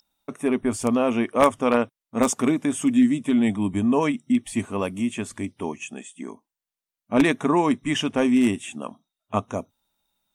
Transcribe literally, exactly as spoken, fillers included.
Характеры персонажей автора раскрыты с удивительной глубиной и психологической точностью. Олег Рой пишет о вечном, о Капе.